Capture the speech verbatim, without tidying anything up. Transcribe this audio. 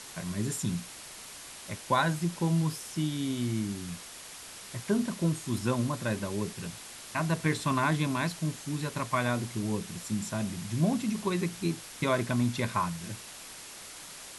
cara, mas assim, é quase como se é tanta confusão uma atrás da outra. Cada personagem é mais confuso e atrapalhado que o outro, assim, sabe? De um monte de coisa que teoricamente é errada.